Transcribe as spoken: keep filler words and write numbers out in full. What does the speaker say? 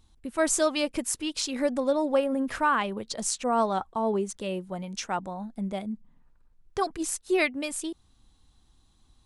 Before Sylvia could speak, she heard the little wailing cry which Estralla always gave when in trouble, and then, "Don't be scared, Missy.